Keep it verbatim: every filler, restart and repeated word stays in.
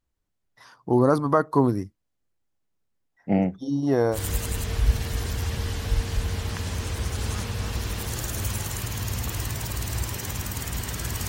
وبمناسبة بقى الكوميدي، امم في آه،